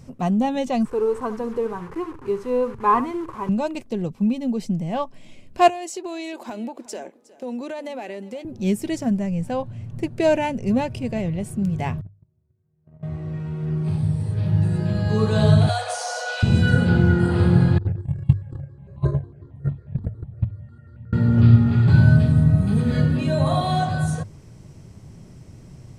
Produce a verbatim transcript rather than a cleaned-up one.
만남의 장소로 선정될 만큼 요즘 많은 관광객들로 붐비는 곳인데요. 팔월 십오일 광복절 동굴안에 마련된 예술의 전당에서 특별한 음악회가 열렸습니다.